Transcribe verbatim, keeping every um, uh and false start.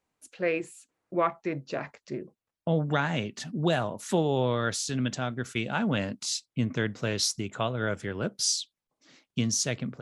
place, what did Jack do? All right. Well, for cinematography, I went in third place, The Color of Your Lips. In second